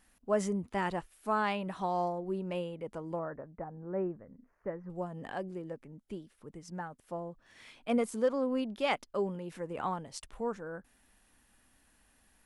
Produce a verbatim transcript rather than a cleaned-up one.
"Wasn't that a fine haul we made at the Lord of Dunlavin's?" says one ugly-looking thief with his mouth full, "and it's little we'd get only for the honest porter."